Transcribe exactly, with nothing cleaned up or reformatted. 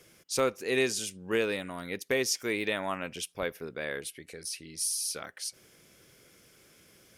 So it, it is just really annoying. It's basically he didn't want to just play for the Bears because he sucks.